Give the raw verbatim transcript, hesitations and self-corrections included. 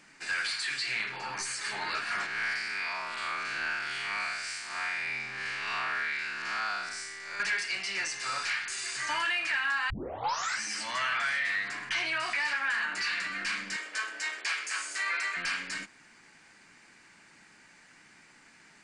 There's two tables full of but there's India's book. Morning, guys. Morning. Can you all gather around?